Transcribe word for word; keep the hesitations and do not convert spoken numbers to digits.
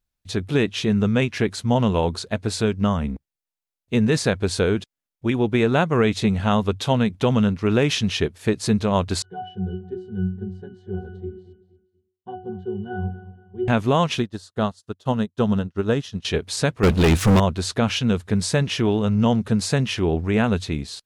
to Glitch in the Matrix Monologues Episode nine. In this episode, we will be elaborating how the tonic-dominant relationship fits into our discussion of dissonant consensualities. Up until now, we have largely discussed the tonic-dominant relationship separately from our discussion of consensual and non-consensual realities.